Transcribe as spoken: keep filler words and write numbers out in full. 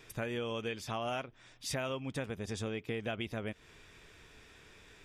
El estadio del Sabadell se ha dado muchas veces eso de que David Aben